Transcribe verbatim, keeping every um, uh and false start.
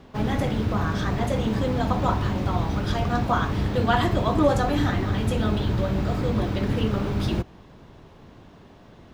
น่าจะดีกว่าค่ะน่าจะดีขึ้นแล้วก็ปลอดภัยต่อคนไข้มากกว่าหรือว่าถ้าเกิดว่ากลัวจะไม่หายนะคะจริงๆเรามีอีกตัวนึงก็คือเหมือนเป็นครีมบำรุงผิว